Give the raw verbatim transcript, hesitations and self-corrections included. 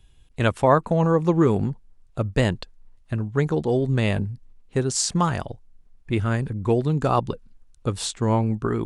In a far corner of the room, a bent and wrinkled old man hid a smile behind a golden goblet of strong brew.